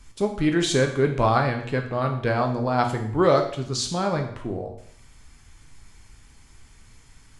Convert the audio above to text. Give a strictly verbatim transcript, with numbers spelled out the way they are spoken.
So Peter said goodbye and kept on down the Laughing Brook to the Smiling Pool.